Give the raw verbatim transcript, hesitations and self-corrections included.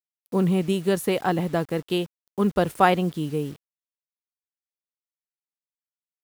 انہیں دیگر سے علیحدہ کر کے ان پر فائرنگ کی گئی۔